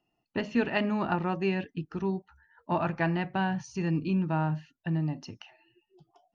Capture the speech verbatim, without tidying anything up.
Beth yw'r enw a roddir i grŵp o organebau sydd yn un fath yn enedig?